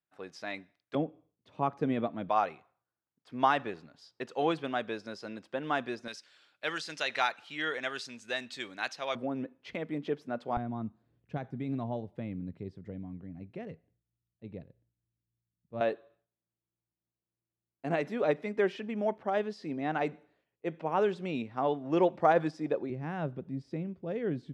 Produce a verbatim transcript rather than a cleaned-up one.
athletes saying, don't talk to me about my body. It's my business. It's always been my business, and it's been my business ever since I got here and ever since then too. And that's how I've won championships, and that's why I'm on track to being in the Hall of Fame in the case of Draymond Green. I get it. I get it. But, and I do, I think there should be more privacy, man. I, it bothers me how little privacy that we have, but these same players who